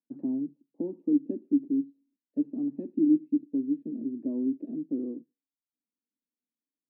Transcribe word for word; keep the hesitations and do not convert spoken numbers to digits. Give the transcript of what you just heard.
accounts portray Tetricus as unhappy with his position as Gallic emperor.